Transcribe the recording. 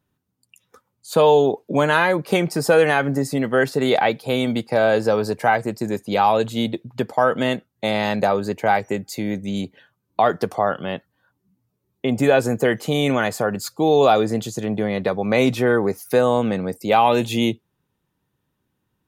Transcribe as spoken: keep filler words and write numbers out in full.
So when I came to Southern Adventist University, I came because I was attracted to the theology d- department and I was attracted to the art department. In two thousand thirteen, when I started school, I was interested in doing a double major with film and with theology.